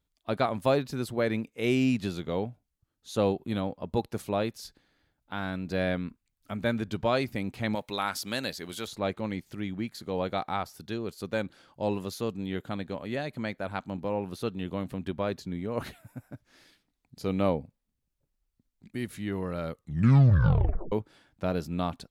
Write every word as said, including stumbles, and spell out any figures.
I got invited to this wedding ages ago. So, you know, I booked the flights, and um, and then the Dubai thing came up last minute. It was just like only three weeks ago I got asked to do it. So then all of a sudden you're kind of going, yeah, I can make that happen. But all of a sudden you're going from Dubai to New York. So no, if you're uh, new, that is not